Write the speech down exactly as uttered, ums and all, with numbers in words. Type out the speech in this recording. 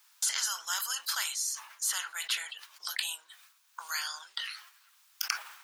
This is a lovely place, said Richard, looking round.